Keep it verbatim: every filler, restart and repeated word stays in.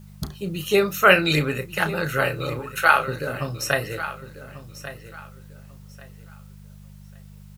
He became friendly with a camel driver who travelled alongside him.